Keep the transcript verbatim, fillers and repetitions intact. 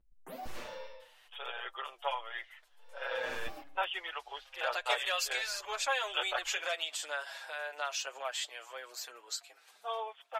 gruntowych na ziemi lubuskiej. A takie wnioski się... zgłaszają gminy tak... przygraniczne nasze właśnie w województwie lubuskim. No